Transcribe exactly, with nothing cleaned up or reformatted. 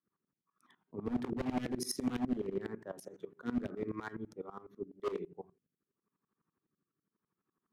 Omuntu gwe nnali simanyi ye yantaasa kyokka nga be mmanyi tebanfuddeeko.